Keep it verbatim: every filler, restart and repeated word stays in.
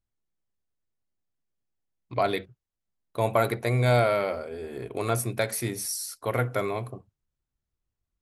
Vale, como para que tenga eh, una sintaxis correcta, ¿no? Co-